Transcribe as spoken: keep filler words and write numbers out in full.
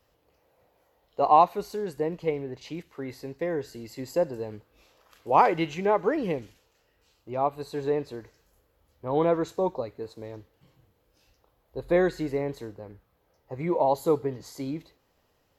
The officers then came to the chief priests and Pharisees, who said to them, "Why did you not bring him?" The officers answered, "No one ever spoke like this man." The Pharisees answered them, "Have you also been deceived?